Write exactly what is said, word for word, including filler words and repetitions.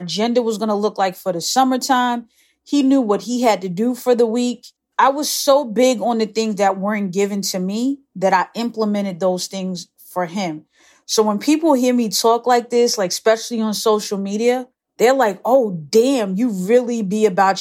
agenda was going to look like for the summertime. He knew what he had to do for the week. I was so big on the things that weren't given to me that I implemented those things for him. So when people hear me talk like this, like especially on social media, they're like, oh, damn, you really be about